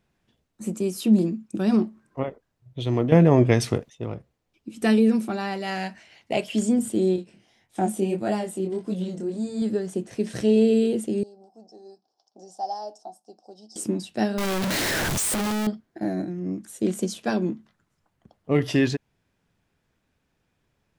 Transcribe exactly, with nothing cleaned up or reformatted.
C'était sublime, vraiment. Ouais. J'aimerais bien aller en Grèce, ouais, c'est vrai. Et puis t'as raison, enfin, la, la, la cuisine, c'est enfin, c'est voilà, c'est beaucoup d'huile d'olive, c'est très frais, c'est beaucoup de, de salade, enfin, c'est des produits qui sont super euh, sains, euh, c'est c'est super bon. Ok,